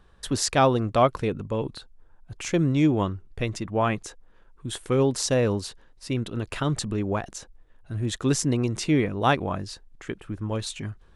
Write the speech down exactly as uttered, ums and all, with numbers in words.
was scowling darkly at the boat, a trim new one, painted white, whose furled sails seemed unaccountably wet, and whose glistening interior likewise dripped with moisture.